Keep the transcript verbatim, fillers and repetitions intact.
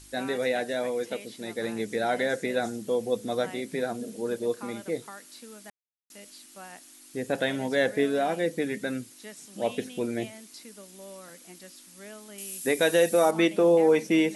चंदे भाई आ जाओ, ऐसा कुछ नहीं करेंगे। फिर आ गया, फिर हम तो बहुत मज़ा किए, फिर हम पूरे दोस्त मिलके जैसा टाइम हो गया फिर आ गए, फिर रिटर्न वापस स्कूल में। देखा जाए तो अभी तो वैसी